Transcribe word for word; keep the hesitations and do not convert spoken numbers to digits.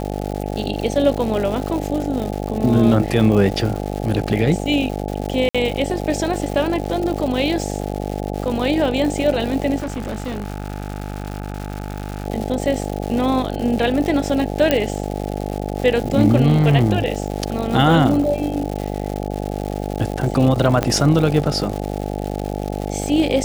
Y eso es lo, como lo más confuso. Como... No, no entiendo, de hecho. ¿Me lo explicáis? Sí, que esas personas estaban actuando como ellos, como ellos habían sido realmente en esa situación. Entonces, no, realmente no son actores, pero actúan mm. con, con actores. No, no ah. todo el mundo ahí... Están como dramatizando lo que pasó. Sí, es